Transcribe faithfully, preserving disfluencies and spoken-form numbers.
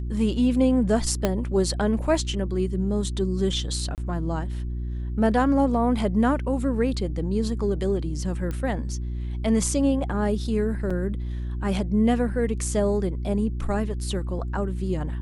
The evening thus spent was unquestionably the most delicious of my life. Madame Lalande had not overrated the musical abilities of her friends, and the singing I here heard I had never heard excelled in any private circle out of Vienna.